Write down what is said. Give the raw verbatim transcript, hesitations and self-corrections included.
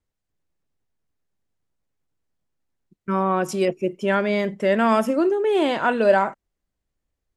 No, sì, effettivamente. No, secondo me, allora,